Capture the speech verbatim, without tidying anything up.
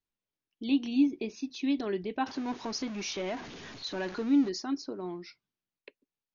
L'église est située dans le département français du Cher, sur la commune de Sainte-Solange.